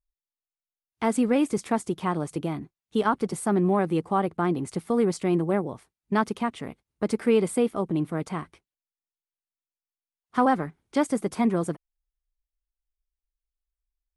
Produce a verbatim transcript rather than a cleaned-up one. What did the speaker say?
As he raised his trusty catalyst again, he opted to summon more of the aquatic bindings to fully restrain the werewolf, not to capture it, but to create a safe opening for attack. However, just as the tendrils of